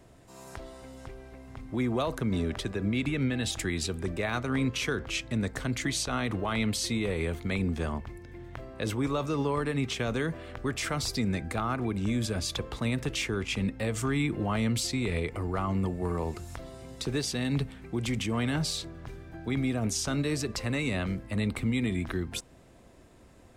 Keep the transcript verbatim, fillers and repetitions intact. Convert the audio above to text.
We welcome you to the media ministries of the Gathering Church in the Countryside Y M C A of Mainville. As we love the Lord and each other, we're trusting that God would use us to plant a church in every Y M C A around the world. To this end, would you join us? We meet on Sundays at ten a.m. and in community groups.